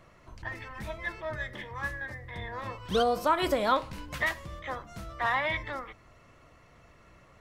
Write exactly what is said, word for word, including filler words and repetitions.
아, 저 핸드폰을 주웠는데요. 몇 살이세요? 네, 저 나이도